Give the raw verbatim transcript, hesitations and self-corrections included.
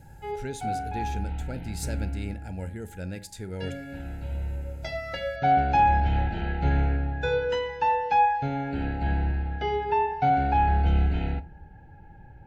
Christmas edition twenty seventeen, and we're here for the next two hours.